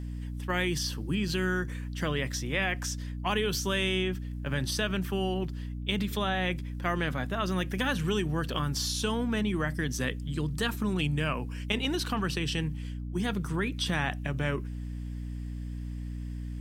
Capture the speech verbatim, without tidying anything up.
Thrice, Weezer, Charlie X C X, Audioslave, Avenged Sevenfold, Anti-Flag, Powerman five thousand. Like, the guy's really worked on so many records that you'll definitely know. And in this conversation, we have a great chat about